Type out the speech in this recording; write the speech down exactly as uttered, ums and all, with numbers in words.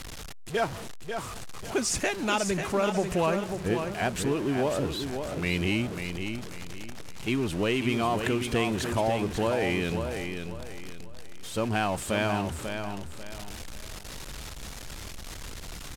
Yeah, yeah. yeah. Was that not was an that incredible not play? Incredible play? It absolutely, it was. absolutely was. I mean, he, I mean, he, he, he was waving he was off waving Coach Tang's call to play, and, play and, and somehow found, somehow found, found